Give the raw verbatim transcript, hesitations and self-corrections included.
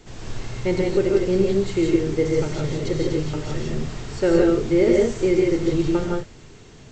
and to put it into this function, into the G function. So this is the G function.